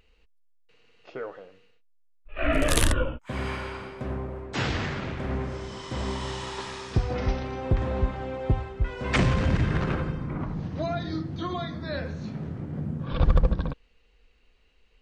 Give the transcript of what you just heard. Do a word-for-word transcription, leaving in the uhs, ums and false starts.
Kill him. Why are you doing this?